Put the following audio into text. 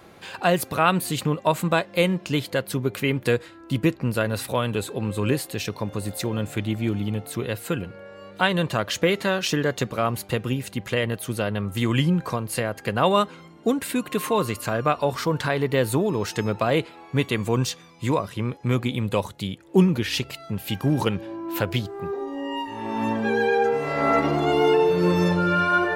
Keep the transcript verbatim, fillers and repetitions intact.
Als Brahms sich nun offenbar endlich dazu bequemte, die Bitten seines Freundes um solistische Kompositionen für die Violine zu erfüllen. Einen Tag später schilderte Brahms per Brief die Pläne zu seinem Violinkonzert genauer und fügte vorsichtshalber auch schon Teile der Solostimme bei, mit dem Wunsch, Joachim möge ihm doch die ungeschickten Figuren verbieten.